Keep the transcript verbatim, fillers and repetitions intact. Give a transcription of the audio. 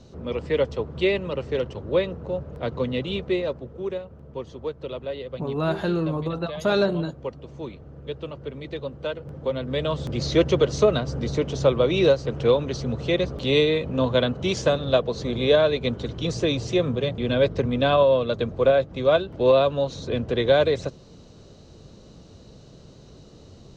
Me refiero a Chauquén, me refiero a Chohuenco, a Coñaripe, a Pucura, por supuesto la playa de Panguipulli, también Puerto Fuy. Esto nos permite contar con al menos dieciocho personas, dieciocho salvavidas entre hombres y mujeres, que nos garantizan la posibilidad de que entre el quince de diciembre y una vez terminado la temporada estival podamos entregar esas